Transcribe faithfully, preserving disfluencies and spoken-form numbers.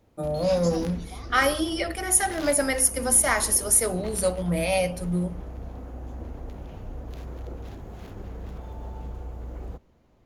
Bom. Aí eu queria saber mais ou menos o que você acha, se você usa algum método.